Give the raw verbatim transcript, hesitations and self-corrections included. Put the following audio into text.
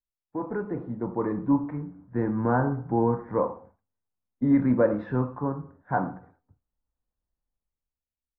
Fue protegido por el duque de Marlborough y rivalizó con Handel.